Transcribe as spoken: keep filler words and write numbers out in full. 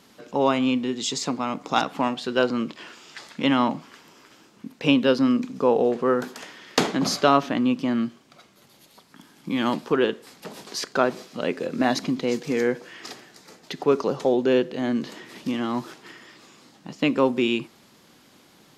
all I need is just some kind of platform so it doesn't, you know, paint doesn't go over and stuff, and you can, you know, put it scotch like a masking tape here to quickly hold it, and you know, I think it'll be